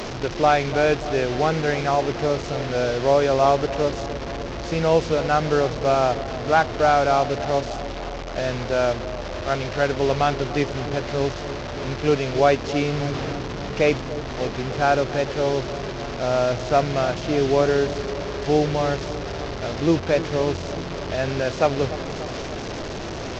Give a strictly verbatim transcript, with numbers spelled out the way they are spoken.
the flying birds, the wandering albatross and the royal albatross. Seen also a number of uh, black-browed albatross and uh, an incredible amount of different petrels, including white-chin, Cape or Pintado petrels, uh, some uh, shearwaters, fulmars, uh, blue petrels, and uh, some